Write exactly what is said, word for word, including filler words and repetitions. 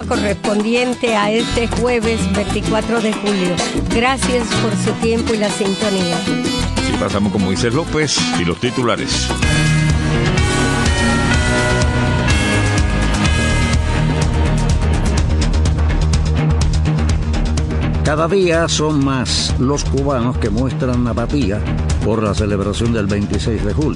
correspondiente a este jueves veinticuatro de julio. Gracias por su tiempo y la sintonía. Sí, pasamos con Moisés López y los titulares. Cada día son más los cubanos que muestran apatía por la celebración del veintiséis de julio.